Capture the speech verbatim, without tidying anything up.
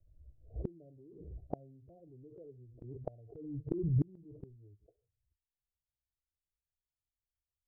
demandé à une part de notoriété par la qualité d'une de ses œuvres.